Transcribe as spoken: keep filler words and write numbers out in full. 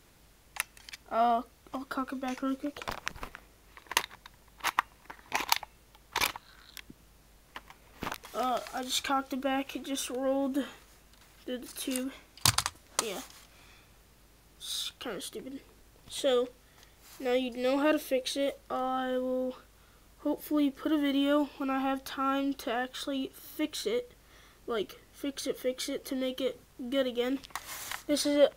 Uh, I'll cock it back really quick. Uh, I just cocked it back. It just rolled through the tube. Yeah. It's kind of stupid. So, now you know how to fix it. I will hopefully put a video when I have time to actually fix it. Like, fix it, fix it to make it good again. This is